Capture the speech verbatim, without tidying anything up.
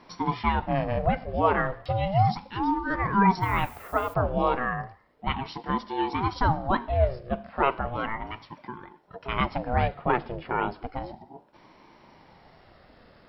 the shampoo with water. Can you use any water, or is there a proper water that you're supposed to use? And if so, what is the proper water to mix with cumin? Okay, that's a great question, Charles, because